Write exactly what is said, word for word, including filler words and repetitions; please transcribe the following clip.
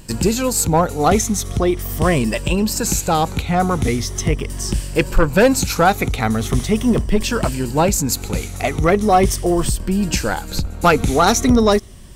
The digital smart license plate frame that aims to stop camera-based tickets. It prevents traffic cameras from taking a picture of your license plate at red lights or speed traps. By blasting the license